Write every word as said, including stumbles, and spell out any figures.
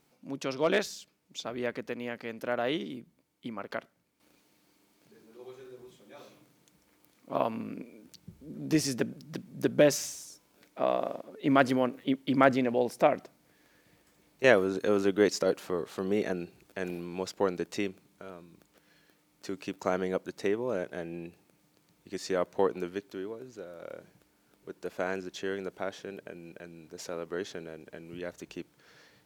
muchos goles, sabía que tenía que entrar ahí y, y marcar. Desde luego es el debut soñado, ¿no? Um, this is the, the, the best uh, imaginable, imaginable start. Yeah, it was it was a great start for, for me and, and most important the team um, to keep climbing up the table, and, and you can see how important the victory was uh, with the fans, the cheering, the passion, and, and the celebration, and, and we have to keep